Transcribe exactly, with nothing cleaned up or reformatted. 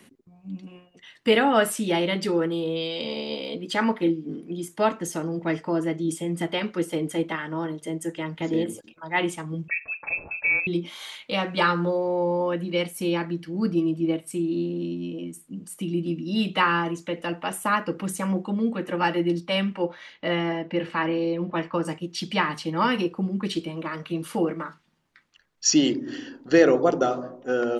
Mm, Però sì, hai ragione. Diciamo che gli sport sono un qualcosa di senza tempo e senza età, no? Nel senso che anche Sì, adesso, che magari siamo un po' e abbiamo diverse abitudini, diversi s- stili di vita rispetto al passato, possiamo comunque trovare del tempo, eh, per fare un qualcosa che ci piace, no? E che comunque ci tenga anche in forma. sì, vero, guarda,